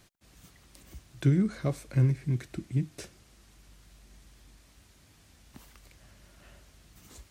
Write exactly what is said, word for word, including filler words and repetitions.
Do you have anything to eat?